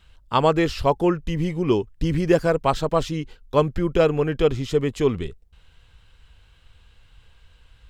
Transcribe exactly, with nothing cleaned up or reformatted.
আমাদের সকল টিভিগুলো টিভি দেখার পাশাপাশি কম্পিউটার মনিটর হিসেবে চলবে